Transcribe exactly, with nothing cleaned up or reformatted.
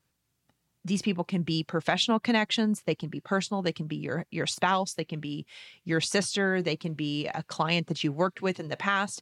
These people can be professional connections. They can be personal. They can be your, your spouse. They can be your sister. They can be a client that you worked with in the past.